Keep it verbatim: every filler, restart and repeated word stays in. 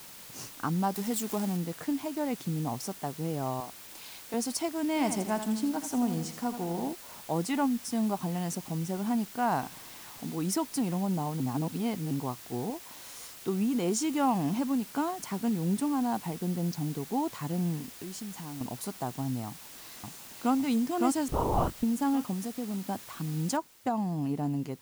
안마도 해주고 하는데 큰 해결의 기미는 없었다고 해요. 그래서 최근에 제가 좀 심각성을 인식하고 어지럼증과 관련해서 검색을 하니까 뭐 이석증 이런 건 나오는 나노비에 있는 것 같고, 또 위 내시경 해보니까 작은 용종 하나 발견된 정도고 다른 의심사항은 없었다고 하네요. 그런데 인터넷에서 증상을 검색해보니까 담적병이라는 게